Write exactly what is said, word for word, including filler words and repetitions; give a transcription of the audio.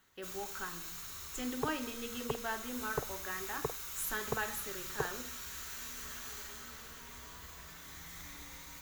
e bwo kanyo. Tend Moi ne nigi mibadhi mar oganda, sand mar sirikal,